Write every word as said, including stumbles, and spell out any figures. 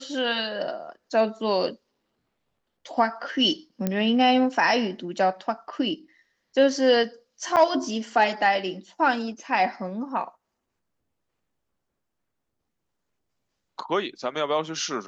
是叫做 trois， 我觉得应该用法语读叫 trois， 就是超级 fine dining， 创意菜很好。可以，咱们要不要去试试？